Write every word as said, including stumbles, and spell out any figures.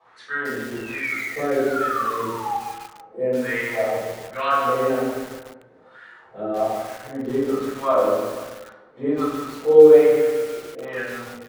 experience with Jesus Christ in the uh, God-man uh, who Jesus was. Jesus was floating in